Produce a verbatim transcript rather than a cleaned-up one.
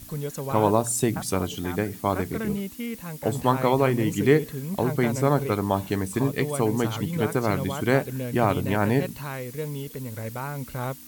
Kavala Següps aracılığıyla ifade veriyor. Osman Kavala ile ilgili Avrupa İnsan Hakları Mahkemesi'nin ek savunma için hükümete verdiği süre yarın yani